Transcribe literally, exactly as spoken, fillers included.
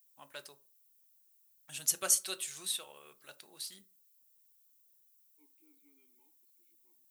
en plateau. Je ne sais pas si toi tu joues sur euh, plateau aussi. Occasionnellement, parce que j'ai pas beaucoup